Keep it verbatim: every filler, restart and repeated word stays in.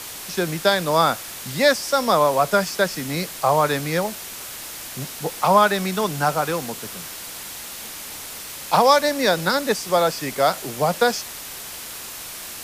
見たいのは、イエス様は私たちに憐れみを、憐れみの流れを持ってくる。憐れみは何で素晴らしいか、私